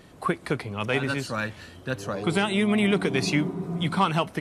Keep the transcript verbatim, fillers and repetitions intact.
quick cooking, are they? Uh, this that's is... right. That's right. Because when you look at this, you you can't help thinking